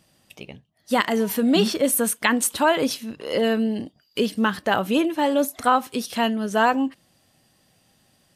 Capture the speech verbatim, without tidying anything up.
beschäftigen. Ja, also für mich mhm. ist das ganz toll. Ich, ähm, ich mache da auf jeden Fall Lust drauf. Ich kann nur sagen,